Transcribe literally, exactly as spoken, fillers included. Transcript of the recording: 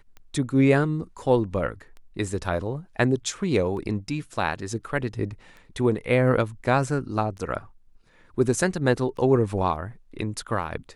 To Guillaume Kohlberg is the title, and the trio in D-flat is accredited to an air of Gaza Ladra, with a sentimental au revoir inscribed.